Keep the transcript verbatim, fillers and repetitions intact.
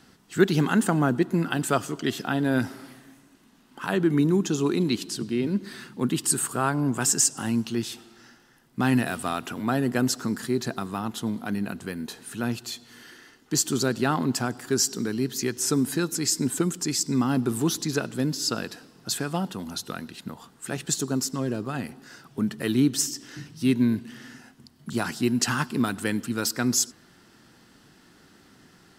Ich würde dich am Anfang mal bitten, einfach wirklich eine halbe Minute so in dich zu gehen und dich zu fragen, was ist eigentlich meine Erwartung, meine ganz konkrete Erwartung an den Advent? Vielleicht bist du seit Jahr und Tag Christ und erlebst jetzt zum vierzigsten, fünfzigsten Mal bewusst diese Adventszeit. Was für Erwartungen hast du eigentlich noch? Vielleicht bist du ganz neu dabei und erlebst jeden, ja, jeden Tag im Advent wie was ganz